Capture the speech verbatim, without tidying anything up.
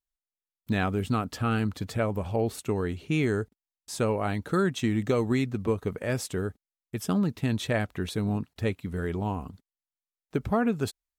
Now, there's not time to tell the whole story here, so I encourage you to go read the book of Esther. It's only ten chapters and won't take you very long. The part of the